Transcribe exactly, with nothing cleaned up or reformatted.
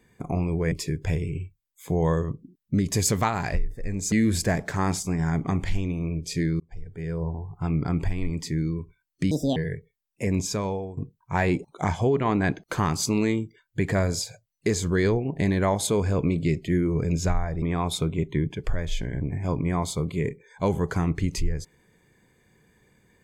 only way to pay for me to survive. And so use that constantly. I'm, I'm painting to pay a bill. I'm, I'm painting to be here. And so I, I hold on that constantly because it's real, and it also helped me get through anxiety. Me also get through depression, and helped me also get overcome P T S D.